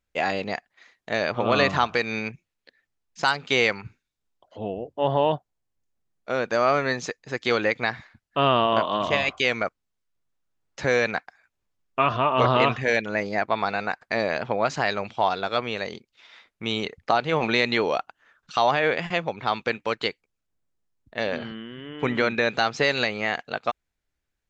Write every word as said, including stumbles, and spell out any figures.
เอ ไอ เนี่ยเออผเอมก็เลยทำเป็อนสร้างเกมโหโอ้โหเออแต่ว่ามันเป็นสสเกลเล็กนะเออแบบแค่เออเออเกมแบบเทิร์นอะ อ่าฮะกด อ่าฮะ enter อะไรเงี้ยประมาณนั้นอ่ะเออผมก็ใส่ลงพอร์ตแล้วก็มีอะไรอีกมีตอนที่ผมเรียนอยู่อ่ะเขาให้ให้ผมทำเป็นโปรเจกต์เอออืหุ่นยนต์เดินมตามเส้นอะไรเงี้ยแล้วก็